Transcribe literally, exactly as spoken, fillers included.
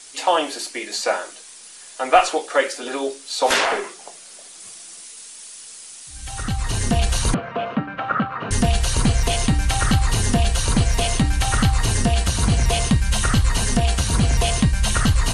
times the speed of sound. And that's what creates the little sonic boom.